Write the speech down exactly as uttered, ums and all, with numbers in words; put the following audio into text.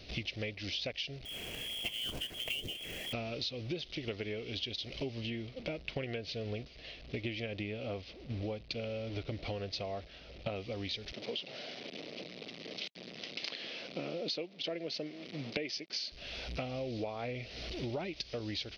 each major section. Uh, so this particular video is just an overview, about twenty minutes in length, that gives you an idea of what uh, the components are of a research proposal. Uh, so starting with some basics, uh, why write a research